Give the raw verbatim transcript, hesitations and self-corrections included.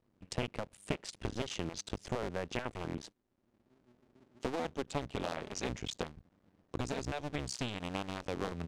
take up fixed positions to throw their javelins. The word Britoculi is interesting, because it has never been seen in any other Roman